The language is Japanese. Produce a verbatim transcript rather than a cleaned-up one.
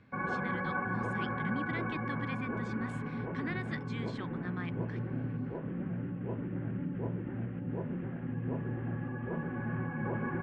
石鳴の防災アルミブランケットをプレゼントします。必ず住所、お名前、お書き。